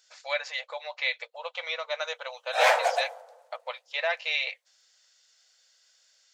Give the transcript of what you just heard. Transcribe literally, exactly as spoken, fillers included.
fuerza, y es como que te juro que me dieron ganas de preguntarle a, quien sea, a cualquiera que